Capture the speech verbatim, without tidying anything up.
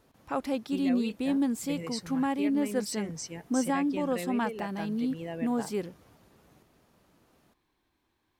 फावथायगिरिनि बे मोनसे गौथुमारि नोजोरजों मोजां बर' समाज दानायनि नजिर।